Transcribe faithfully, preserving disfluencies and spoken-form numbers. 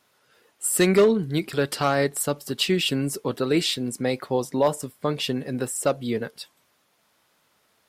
Single nucleotide substitutions or deletions may cause loss of function in this subunit.